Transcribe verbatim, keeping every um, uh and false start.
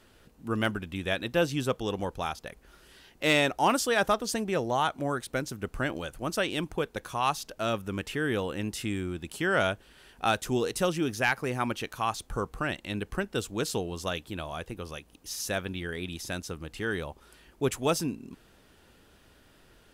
remember to do that. And it does use up a little more plastic. And honestly, I thought this thing would be a lot more expensive to print with. Once I input the cost of the material into the Cura uh, tool, it tells you exactly how much it costs per print. And to print this whistle was like, you know, I think it was like seventy or eighty cents of material, which wasn't